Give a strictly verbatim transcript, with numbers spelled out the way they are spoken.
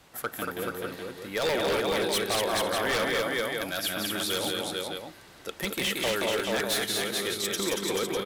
African wood. The yellow wood is Palo Rio, and that's from Brazil. The pinkish color is Mexico, it's tulip wood.